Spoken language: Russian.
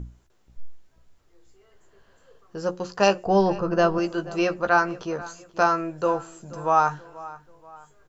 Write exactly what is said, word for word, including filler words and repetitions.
запускай колу когда выйдут две пранки в standoff два